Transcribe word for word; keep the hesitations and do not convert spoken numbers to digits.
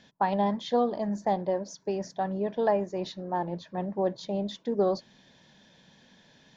Financial incentives based on utilization management would change to those